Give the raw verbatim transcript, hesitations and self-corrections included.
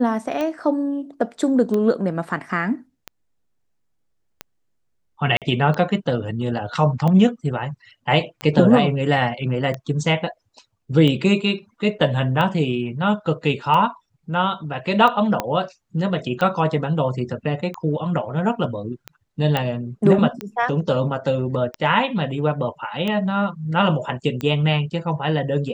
là sẽ không tập trung được lực lượng để mà phản kháng. Hồi nãy chị nói có cái từ hình như là không thống nhất thì phải. Đấy, cái từ Đúng đó rồi. em nghĩ là em nghĩ là chính xác đó. Vì cái cái cái tình hình đó thì nó cực kỳ khó. Nó và cái đất Ấn Độ á, nếu mà chị có coi trên bản đồ thì thực ra cái khu Ấn Độ nó rất là bự, nên là nếu Đúng, mà chính xác. tưởng tượng mà từ bờ trái mà đi qua bờ phải á, nó nó là một hành trình gian nan chứ không phải là đơn